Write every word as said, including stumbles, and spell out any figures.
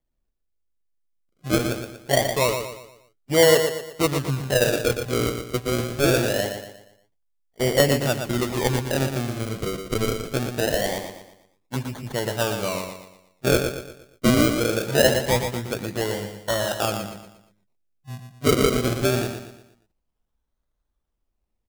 Anytime you look at anything, you can take a hold of the things that you're doing. Uh, um,